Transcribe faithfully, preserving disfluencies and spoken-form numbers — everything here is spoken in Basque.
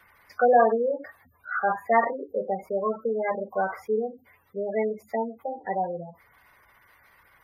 Eskola horiek jazarri eta zigortu beharrekoak ziren lege instantzien arabera.